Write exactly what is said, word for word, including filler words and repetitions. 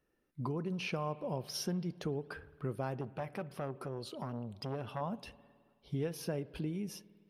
Gordon Sharp of Cindy Talk provided backup vocals on Dear Heart, Hearsay Please,